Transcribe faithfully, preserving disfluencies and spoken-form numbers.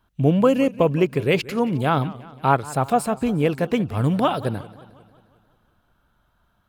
ᱢᱩᱢᱵᱟᱭ ᱨᱮ public restroom ᱧᱟᱢ ᱟᱨ ᱥᱟᱯᱷᱟ ᱥᱟᱹᱯᱷᱤ ᱧᱮᱞ ᱠᱟᱛᱮᱧ ᱵᱷᱟᱹᱲᱩᱢᱵᱷᱟᱜ ᱟᱠᱟᱱᱟ ᱾